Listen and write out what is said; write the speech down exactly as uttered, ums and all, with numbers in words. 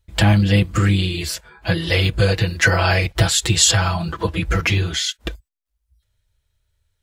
time they breathe, a labored and dry, dusty sound will be produced.